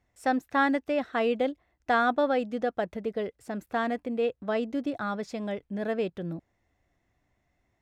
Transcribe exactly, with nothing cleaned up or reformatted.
സംസ്ഥാനത്തെ ഹൈഡൽ, താപവൈദ്യുത പദ്ധതികൾ സംസ്ഥാനത്തിന്റെ വൈദ്യുതി ആവശ്യങ്ങൾ നിറവേറ്റുന്നു.